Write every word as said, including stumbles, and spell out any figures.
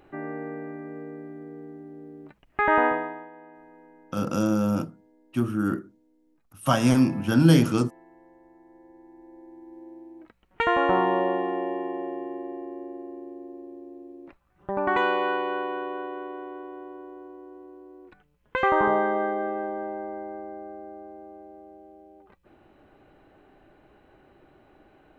呃呃，就是反映人类和